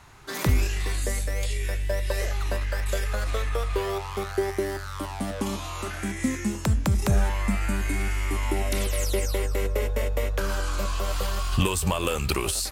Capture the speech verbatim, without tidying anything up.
Los Malandros.